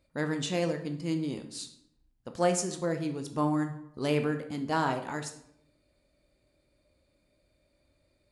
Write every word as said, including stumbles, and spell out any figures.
Reverend Shaler continues, the places where he was born, labored, and died are